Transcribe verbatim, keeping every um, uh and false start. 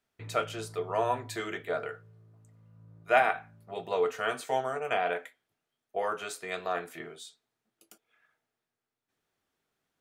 touches the wrong two together. That will blow a transformer in an attic or just the inline fuse.